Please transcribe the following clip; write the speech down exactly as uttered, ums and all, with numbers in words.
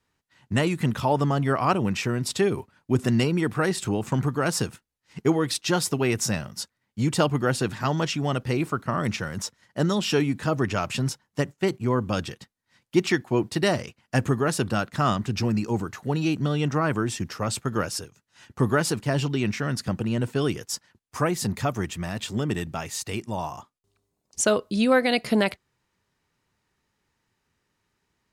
Now you can call them on your auto insurance too with the Name Your Price tool from Progressive. It works just the way it sounds. You tell Progressive how much you want to pay for car insurance, and they'll show you coverage options that fit your budget. Get your quote today at Progressive dot com to join the over twenty-eight million drivers who trust Progressive. Progressive Casualty Insurance Company and Affiliates. Price and coverage match limited by state law. So you are going to connect